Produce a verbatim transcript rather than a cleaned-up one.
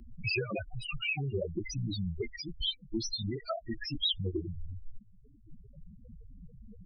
gère la construction de la déclinaison d'Eclipse destinée à Eclipse Modeling.